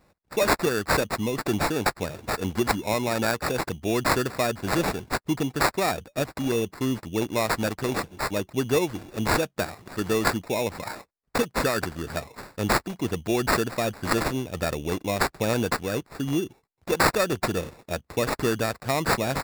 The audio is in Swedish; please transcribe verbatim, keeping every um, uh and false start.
PlushCare accepts most insurance plans and gives you online access to board-certified physicians who can prescribe F D A-approved weight loss medications like Wegovy and Zepbound for those who qualify. Take charge of your health and speak with a board-certified physician about a weight loss plan that's right for you. Get started today at plushcare.com slash